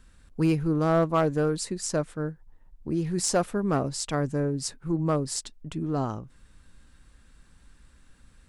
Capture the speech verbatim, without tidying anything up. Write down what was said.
We who love are those who suffer. We who suffer most are those who most do love.